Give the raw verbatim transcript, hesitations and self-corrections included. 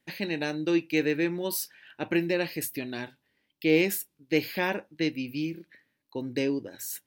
generando y que debemos aprender a gestionar, que es dejar de vivir con deudas,